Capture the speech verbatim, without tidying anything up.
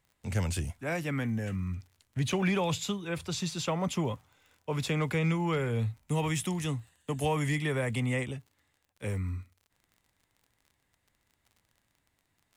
kan man sige. Ja, jamen, øh, vi tog lige et års tid efter sidste sommertur, hvor vi tænkte, okay, nu, øh, nu hopper vi i studiet. Nu prøver vi virkelig at være geniale. Øhm.